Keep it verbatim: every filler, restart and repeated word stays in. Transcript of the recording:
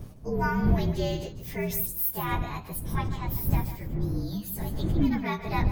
long-winded first stab at this podcast stuff for me, so I think I'm going to wrap it up